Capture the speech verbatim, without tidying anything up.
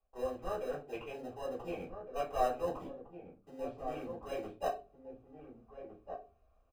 Going further, they came before the king, Rebgar Doki, who was to me with great respect.